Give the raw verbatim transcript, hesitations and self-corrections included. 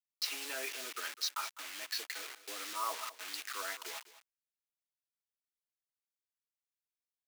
Latino immigrants are from Mexico, Guatemala, and Nicaragua.